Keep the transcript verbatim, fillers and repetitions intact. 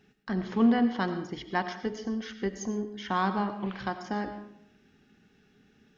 An Funden fanden sich Blattspitzen, Spitzen, Schaber und Kratzer